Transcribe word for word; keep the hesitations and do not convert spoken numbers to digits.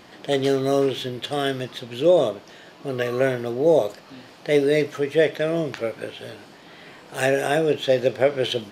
then you'll notice in time it's absorbed when they learn to walk. They, they project their own purpose. And I, I would say the purpose of